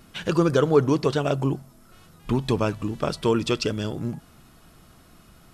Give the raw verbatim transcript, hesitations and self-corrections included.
e go me garu mo do to cha ba glo do to ba glo pastor le church me